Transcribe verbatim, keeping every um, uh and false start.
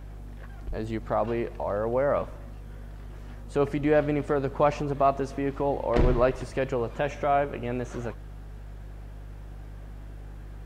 as you probably are aware of. So if you do have any further questions about this vehicle or would like to schedule a test drive, again, this is a